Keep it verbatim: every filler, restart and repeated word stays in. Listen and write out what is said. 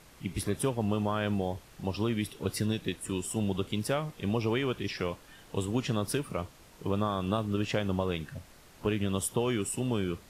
І після цього ми маємо можливість оцінити цю суму до кінця, і може виявити, що озвучена цифра, вона надзвичайно маленька. Порівняно з тою сумою,